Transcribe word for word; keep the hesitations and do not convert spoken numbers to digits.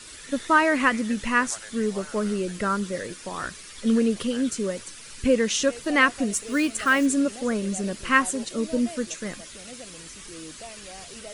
The fire had to be passed through before he had gone very far, and when he came to it, Peter shook the napkins three times in the flames, and a passage opened for Trim.